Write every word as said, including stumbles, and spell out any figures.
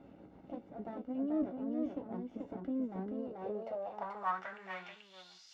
It's about bringing the ownership of discipline, money, into our modern life.